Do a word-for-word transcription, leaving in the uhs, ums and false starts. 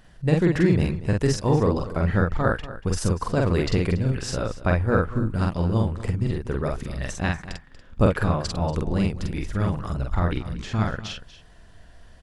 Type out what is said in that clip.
never dreaming that this overlook on her part was so cleverly taken notice of by her who not alone committed the ruffianous act, but caused all the blame to be thrown on the party in charge.